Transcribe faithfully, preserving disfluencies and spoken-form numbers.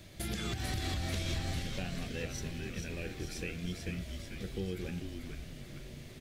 a band like this in, in a local scene, you can record when